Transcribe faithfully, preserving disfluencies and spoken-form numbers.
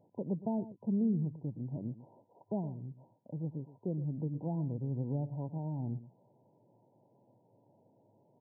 that the bite to me had given him stung as if his skin had been grounded with a red-hot iron.